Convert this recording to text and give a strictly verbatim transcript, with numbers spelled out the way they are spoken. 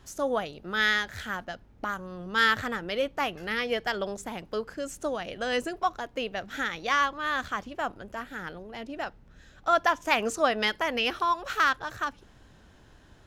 สวยมากค่ะแบบปังมากขนาดไม่ได้แต่งหน้าเยอะแต่ลงแสงปุ๊บคือสวยเลยซึ่งปกติแบบหายากมากค่ะที่แบบมันจะหาโรงแรมที่แบบเออจัดแสงสวยแม้แต่ในห้องพักอะค่ะ